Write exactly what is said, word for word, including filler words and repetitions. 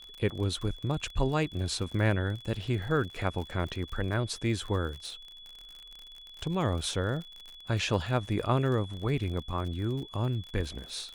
It was with much politeness of manner that he heard Cavalcanti pronounce these words. "Tomorrow, sir, I shall have the honor of waiting upon you on business."